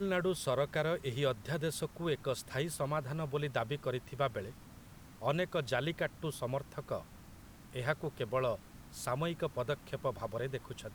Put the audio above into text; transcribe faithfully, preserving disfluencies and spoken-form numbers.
ତାମିଲନାଡୁ ସରକାର ଏହି ଅଧ୍ୟାଦେଶକୁ ଏକ ସ୍ଥାୟୀ ସମାଧାନ ବୋଲି ଦାବି କରିଥିବା ବେଳେ, ଅନେକ ଜାଲିକାଟ୍ଟୁ ସମର୍ଥକ ଏହାକୁ କେବଳ ସାମୟିକ ପଦକ୍ଷେପ ଭାବରେ ଦେଖୁଛନ୍ତି ।